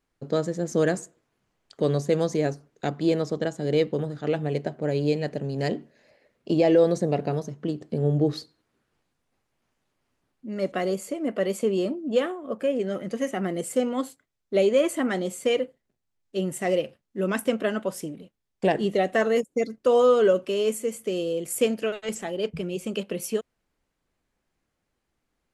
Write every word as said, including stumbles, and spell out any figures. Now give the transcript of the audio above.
todas esas horas, conocemos y a, a pie nosotras a Greve podemos dejar las maletas por ahí en la terminal y ya luego nos embarcamos a Split en un bus. Me parece, me parece bien. Ya, ok. No, entonces amanecemos. La idea es amanecer en Zagreb lo más temprano posible Claro. y tratar de hacer todo lo que es este el centro de Zagreb, que me dicen que es precioso.